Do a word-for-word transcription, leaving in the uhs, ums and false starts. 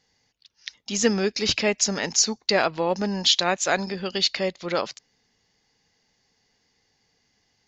Diese Möglichkeit zum Entzug der erworbenen Staatsangehörigkeit wurde auf